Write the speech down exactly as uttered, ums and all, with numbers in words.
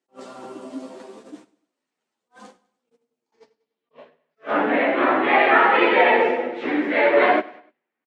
Sunday, Monday, happy days. Tuesday, Wednesday.